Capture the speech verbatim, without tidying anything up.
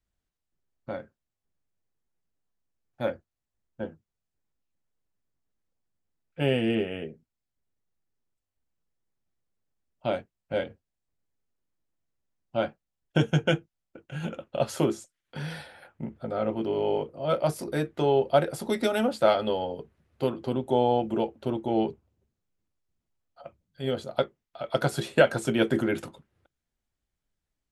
はい。はい。はい。ええ、ええ、はい。はい。はい。あ、そうです。うんあなるほど。あ、あそ、えっと、あれ、あそこ行っておられましたあの、トル、トルコ風呂、トルコ、あ言いました。あ、あ赤すり、赤すりやってくれるとこ。